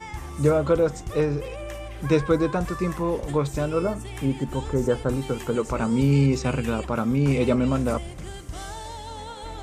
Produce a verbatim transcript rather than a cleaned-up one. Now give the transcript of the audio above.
Yo me acuerdo, es, después de tanto tiempo gosteándola, y tipo que ella se alisó el pelo para mí, se arreglaba para mí, ella me mandaba